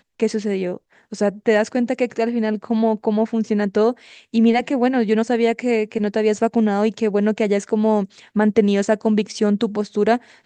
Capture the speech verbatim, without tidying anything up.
¿Qué sucedió? O sea, te das cuenta que al final cómo, cómo funciona todo. Y mira que bueno, yo no sabía que, que no te habías vacunado y qué bueno que hayas como mantenido esa convicción, tu postura.